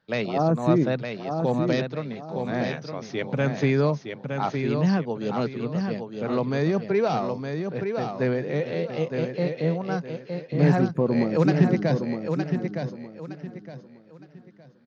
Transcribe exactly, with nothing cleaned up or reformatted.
ley, eso ah, no sí. va a ser ley, ah, con sí. Petro ni con eso, siempre han sido, siempre han sido afines al gobierno, afines al gobierno, pero los medios privados, los medios privados, es una, es una crítica, es una crítica, es una crítica.